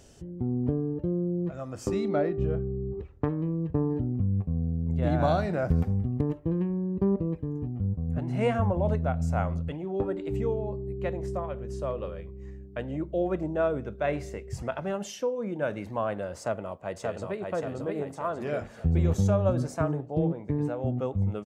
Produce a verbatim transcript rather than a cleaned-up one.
And on the C major, yeah. E minor. And hear how melodic that sounds. And you already, if you're getting started with soloing, and you already know the basics. I mean, I'm sure you know these minor seven arpeggios. I bet you played them a million times. Yeah. But your solos are sounding boring because they're all built from the